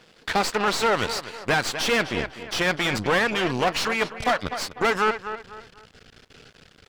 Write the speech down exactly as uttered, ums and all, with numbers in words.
Customer service. That's Champion. Champion's brand new luxury apartments. River.